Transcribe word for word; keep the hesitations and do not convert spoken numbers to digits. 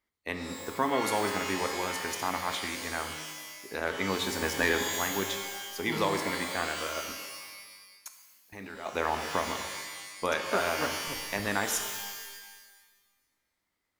And the promo was always going to be what it was because Tanahashi, you know, uh, English isn't his native language, so he was always going to be kind of uh, hindered out there on the promo. But uh, and then I,